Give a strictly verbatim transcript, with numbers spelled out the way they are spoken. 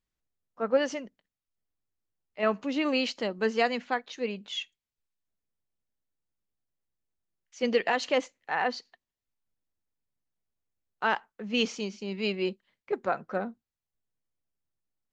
Qualquer coisa assim. É um pugilista, baseado em factos verídicos. Cinder- Acho que é. Acho... Ah, vi, sim, sim, vi, vi. Que panca.